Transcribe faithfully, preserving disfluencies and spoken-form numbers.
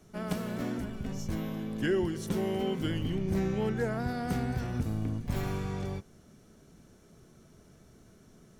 Que eu escondo em um olhar.